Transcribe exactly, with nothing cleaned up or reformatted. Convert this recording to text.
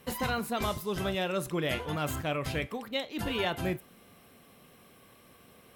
Ресторан самообслуживания «Разгуляй». У нас хорошая кухня и приятный...